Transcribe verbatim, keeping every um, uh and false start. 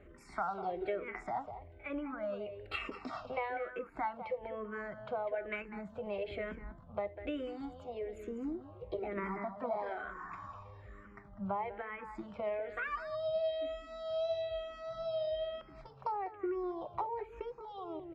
stronger jokes. Huh? Anyway, now it's time to move to our next destination, but this you'll see in another vlog. Bye bye, seekers. Bye! She got me. I was singing.